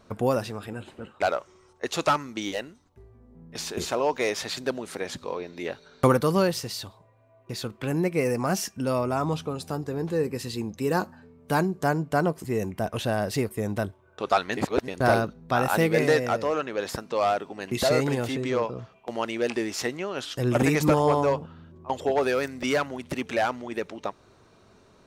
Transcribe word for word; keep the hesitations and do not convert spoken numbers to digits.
Lo puedas imaginar, claro. Claro, hecho tan bien, es, es algo que se siente muy fresco hoy en día. Sobre todo es eso, que sorprende que además lo hablábamos constantemente de que se sintiera tan, tan, tan occidental, o sea, sí, occidental. Totalmente occidental. O sea, parece a, a, nivel que... de, a todos los niveles, tanto argumental diseño, al principio sí, como a nivel de diseño, es, el parece ritmo... que estás jugando a un juego de hoy en día muy triple A, muy de puta.